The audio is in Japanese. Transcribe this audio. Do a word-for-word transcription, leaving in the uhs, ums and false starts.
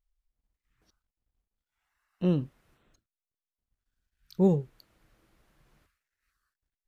うん。おう。